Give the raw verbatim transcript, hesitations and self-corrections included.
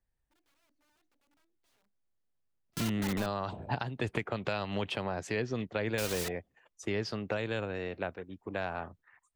Mm, no, antes te contaba mucho más. Si ves un tráiler de, si ves un tráiler de la película